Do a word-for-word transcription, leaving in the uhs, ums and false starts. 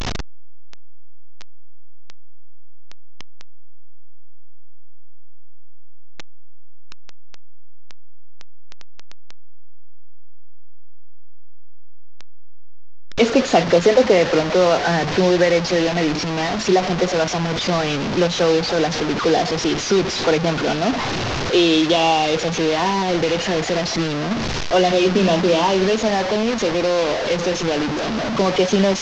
Es que exacto, siento que de pronto uh, tú, derecho y yo, medicina, sí la gente se basa mucho en los shows o las películas, así, Suits, por ejemplo, ¿no? Y ya es así de, ah, el derecho de ser así, ¿no? O la medicina, que, ah, Grey's Anatomy, seguro esto es igualito, ¿no? Como que sí nos